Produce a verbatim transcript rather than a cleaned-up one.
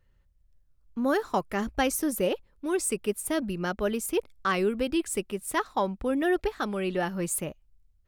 মই সকাহ পাইছো যে মোৰ চিকিৎসা বীমা পলিচীত আয়ুৰ্বেদিক চিকিৎসা সম্পূৰ্ণৰূপে সামৰি লোৱা হৈছে।